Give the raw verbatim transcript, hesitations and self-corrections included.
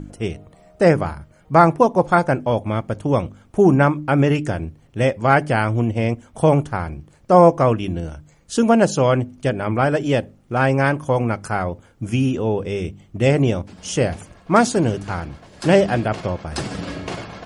เทศแต่ว่าบางพวกก็พากันออกมาประท้วงผู้นำอเมริกันและวาจาหุนแหงของฐานต่อเกาหลีเหนือซึ่งวรรณสรจะนำรายละเอียดรายงานของนักข่าว วี โอ เอ Daniel Sheff มาเสนอทานในอันดับต่อไป